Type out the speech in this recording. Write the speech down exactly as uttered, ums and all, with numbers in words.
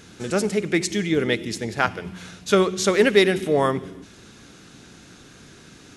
And it doesn't take a big studio to make these things happen. So, so Innovate Inform